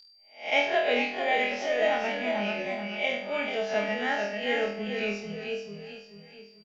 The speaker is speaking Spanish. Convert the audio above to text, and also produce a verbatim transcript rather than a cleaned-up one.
Esta película dice de la magia negra, el culto a Satanás y el ocultismo.